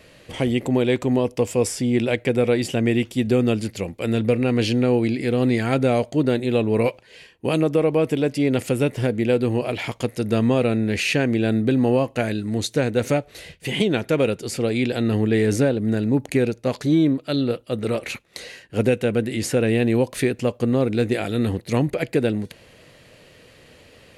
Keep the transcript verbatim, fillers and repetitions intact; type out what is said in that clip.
حييكم إليكم التفاصيل. أكد الرئيس الأمريكي دونالد ترامب أن البرنامج النووي الإيراني عاد عقودا إلى الوراء، وأن الضربات التي نفذتها بلاده ألحقت دمارا شاملا بالمواقع المستهدفة، في حين اعتبرت إسرائيل أنه لا يزال من المبكر تقييم الأضرار. غداة بدء سريان وقف إطلاق النار الذي أعلنه ترامب، أكد المت...